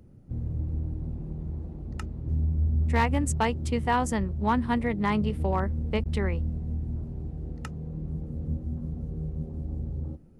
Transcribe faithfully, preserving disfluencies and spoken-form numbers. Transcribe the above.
Dragon Spike two thousand one hundred ninety-four, Victory.